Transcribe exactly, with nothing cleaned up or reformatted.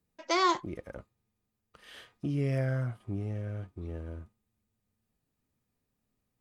that. Yeah. Yeah, yeah, yeah.